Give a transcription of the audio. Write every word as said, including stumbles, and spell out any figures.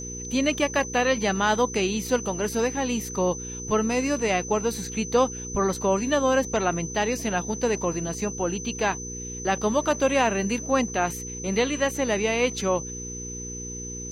tiene que acatar el llamado que hizo el Congreso de Jalisco por medio de acuerdo suscrito por los coordinadores parlamentarios en la Junta de Coordinación Política. La convocatoria a rendir cuentas en realidad se le había hecho